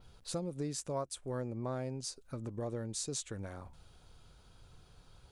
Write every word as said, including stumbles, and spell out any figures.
Some of these thoughts were in the minds of the brother and sister now.